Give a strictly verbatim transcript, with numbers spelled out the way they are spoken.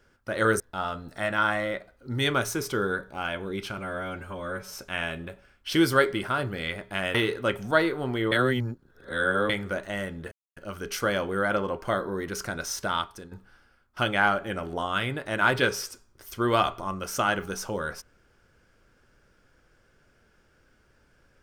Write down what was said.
the Arizona. Um, and I, me and my sister, uh, were each on our own horse, and she was right behind me. And it, like right when we were nearing, nearing the end of the trail, we were at a little part where we just kind of stopped and hung out in a line, and I just threw up on the side of this horse.